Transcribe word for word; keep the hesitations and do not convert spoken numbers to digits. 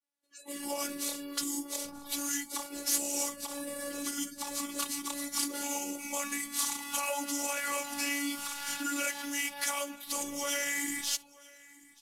One, two, three, four. Oh, money, how do I rob thee? Let me count the ways.